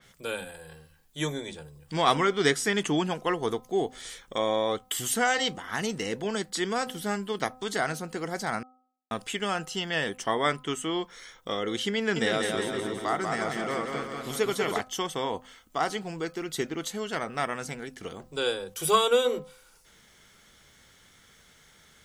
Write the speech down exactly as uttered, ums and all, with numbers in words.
네. 이용균 기자는요? 뭐 아무래도 넥센이 좋은 성과를 거뒀고 어, 두산이 많이 내보냈지만 두산도 나쁘지 않은 선택을 하지 않았나. 어, 필요한 팀의 좌완 투수 어, 그리고 힘 있는 내야수 그리고 빠른 내야수를 어떤 구색을 잘 맞춰서 빠진 공백들을 제대로 채우지 않았나라는 생각이 들어요. 네, 두산은